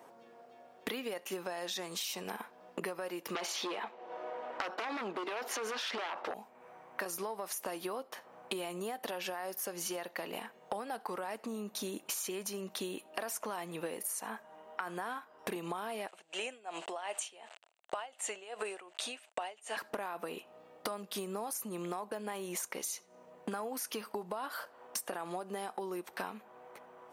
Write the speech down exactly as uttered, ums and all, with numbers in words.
«Приветливая женщина», — говорит мосье. Потом он берется за шляпу. Козлова встает, и они отражаются в зеркале. Он аккуратненький, седенький, раскланивается. Она прямая, в длинном платье. Пальцы левой руки в пальцах правой. Тонкий нос немного наискось. На узких губах старомодная улыбка.